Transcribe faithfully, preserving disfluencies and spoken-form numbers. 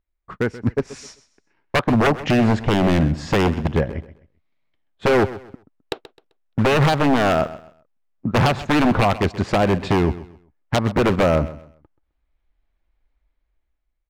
Christmas. Fucking woke Jesus came in and saved the day. So they're having a, the House Freedom Caucus decided to have a bit of a,